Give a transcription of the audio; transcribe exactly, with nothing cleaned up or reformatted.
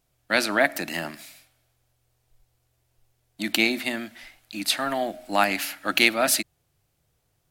resurrected him. You gave him eternal life, or gave us